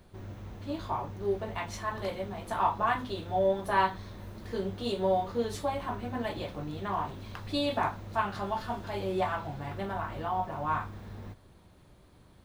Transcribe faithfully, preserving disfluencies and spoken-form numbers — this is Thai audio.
พี่ขอรู้เป็นแอคชั่นเลยได้ไหมจะออกบ้านกี่โมงจะถึงกี่โมงคือช่วยทำให้มันละเอียดกว่านี้หน่อยพี่แบบฟังคำว่าคำพยายามของแม็กได้มาหลายรอบแล้วอะ